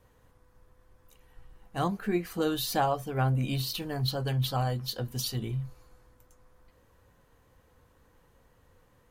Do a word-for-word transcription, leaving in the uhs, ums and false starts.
Elm Creek flows south around the eastern and southern sides of the city.